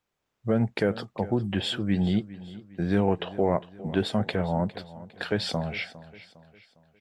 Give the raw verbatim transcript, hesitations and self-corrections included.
vingt-quatre route de Souvigny, zéro trois, deux cent quarante Cressanges